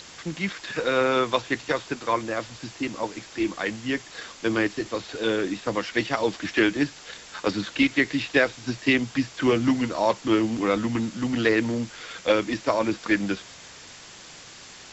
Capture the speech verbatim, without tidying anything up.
Gift, äh, was wirklich aufs zentrale Nervensystem auch extrem einwirkt, wenn man jetzt etwas, äh, ich sag mal, schwächer aufgestellt ist. Also es geht wirklich Nervensystem bis zur Lungenatmung oder Lungen, Lungenlähmung, äh, ist da alles drin. Das